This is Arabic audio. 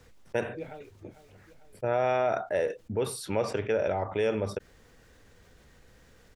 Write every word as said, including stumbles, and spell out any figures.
دي حقيقة. فبص، مصر كده العقلية المصرية